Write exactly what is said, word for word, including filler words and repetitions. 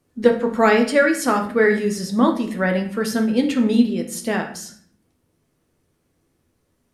The proprietary software uses multithreading for some intermediate steps.